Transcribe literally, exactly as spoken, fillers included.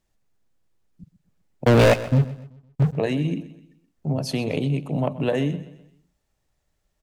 Ok, hợp lý. Cũng mà suy nghĩ thì cũng hợp lý.